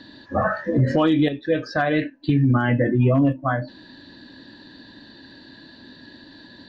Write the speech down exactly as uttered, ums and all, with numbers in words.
Before you get too excited, keep in mind that he only applies